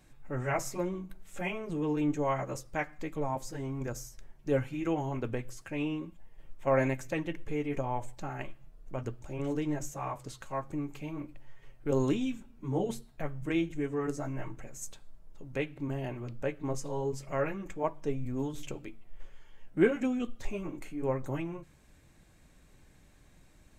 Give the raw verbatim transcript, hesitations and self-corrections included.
Wrestling fans will enjoy the spectacle of seeing this, their hero on the big screen for an extended period of time, but the plainness of the Scorpion King will leave most average viewers unimpressed. So big men with big muscles aren't what they used to be. Where do you think you are going?